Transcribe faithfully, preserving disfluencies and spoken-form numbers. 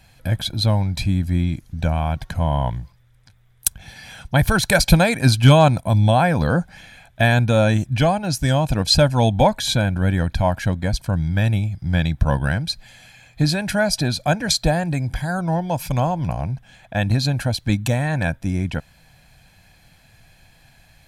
x zone t v dot com. My first guest tonight is John Myler, and uh, John is the author of several books and radio talk show guest for many, many programs. His interest is understanding paranormal phenomenon, and his interest began at the age of